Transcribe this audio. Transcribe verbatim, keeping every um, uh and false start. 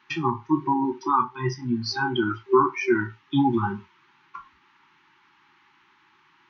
Professional football club based in Sandhurst, Berkshire, England.